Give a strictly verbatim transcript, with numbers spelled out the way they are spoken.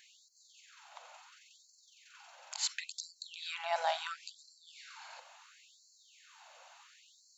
спектакль елена йоня